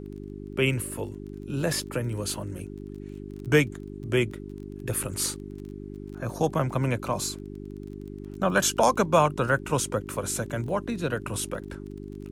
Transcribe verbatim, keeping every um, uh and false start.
painful, less strenuous on me. Big, big difference. I hope I'm coming across. Now let's talk about the retrospect for a second. What is a retrospect?